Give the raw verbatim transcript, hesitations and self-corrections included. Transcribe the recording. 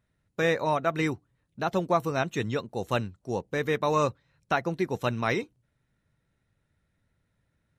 pê o vê kép đã thông qua phương án chuyển nhượng cổ phần của pê vê Power tại công ty cổ phần máy